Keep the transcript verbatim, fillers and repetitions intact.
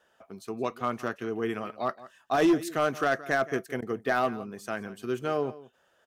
And so what contract are they waiting on? Aiyuk's contract cap hit's going to go down when they sign him. So there's no